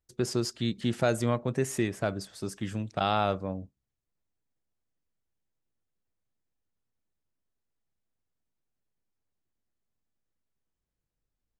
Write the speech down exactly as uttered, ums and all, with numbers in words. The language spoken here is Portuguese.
pessoas que, que faziam acontecer, sabe? As pessoas que juntavam.